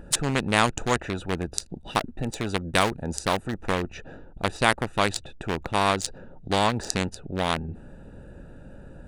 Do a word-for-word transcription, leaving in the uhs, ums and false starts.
whom it now tortures with its hot pincers of doubt and self-reproach, are sacrificed to a cause long since won.